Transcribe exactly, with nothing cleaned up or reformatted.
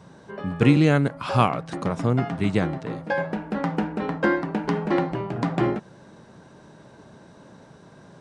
Brilliant Heart, corazón brillante.